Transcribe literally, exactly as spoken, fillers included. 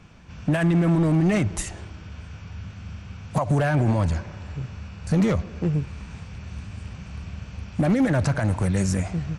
na nimemnominate kwa kura yangu moja, si ndio? Mm-hmm. Na mimi nataka nikueleze